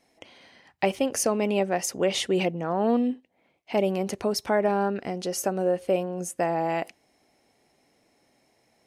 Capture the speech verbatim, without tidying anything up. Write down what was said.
I think so many of us wish we had known heading into postpartum, and just some of the things that